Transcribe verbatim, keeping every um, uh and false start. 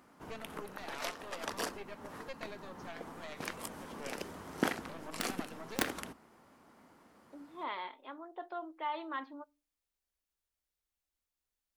কেন করি না আমার তো এখন যদি এটা করতে তাহলে তো হচ্ছে আমি পুরো একদিন মাঝে মাঝে। হ্যাঁ, এমনটা তো প্রায় মাঝে মধ্যে